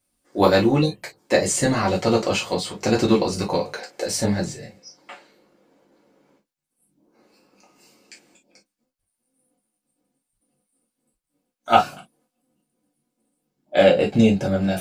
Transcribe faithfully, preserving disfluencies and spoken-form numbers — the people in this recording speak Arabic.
وقالوا لك تقسمها على تلات اشخاص والتلاتة دول اصدقائك، تقسمها ازاي؟ اه, آه اتنين، تمام.